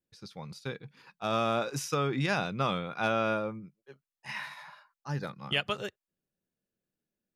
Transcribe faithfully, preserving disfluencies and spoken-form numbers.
racist ones too. Uh, so yeah, no, um, I don't know. Yeah, but. Uh...